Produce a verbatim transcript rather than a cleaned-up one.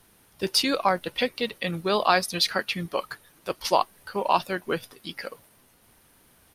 The two are depicted in Will Eisner's cartoon book, "The Plot", co-authored with Eco.